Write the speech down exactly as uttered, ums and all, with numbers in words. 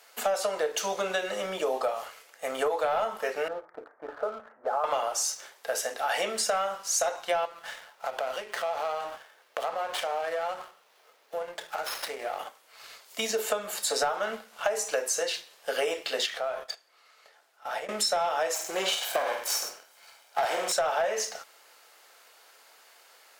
Fassung der Tugenden im Yoga. Im Yoga werden die fünf Yamas. Das sind Ahimsa, Satyam, Aparigraha, Brahmacharya und Asteya. Diese fünf zusammen heißt letztlich Redlichkeit. Ahimsa heißt nicht verletzen. Ahimsa heißt